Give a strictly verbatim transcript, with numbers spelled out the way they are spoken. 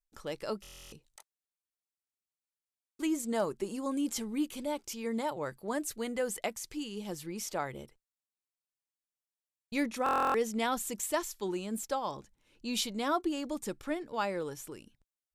Click OK. Please note that you will need to reconnect to your network once Windows X P has restarted. Your driver is now successfully installed. You should now be able to print wirelessly.